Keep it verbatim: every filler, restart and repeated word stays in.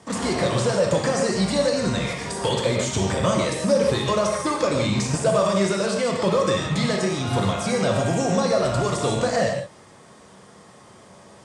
Karuzele, pokazy i wiele innych. Spotkaj pszczółkę Maję, Smurfy oraz Super Wings. Zabawa niezależnie od pogody. Bilety i informacje na w w w kropka majaland warsaw kropka p l.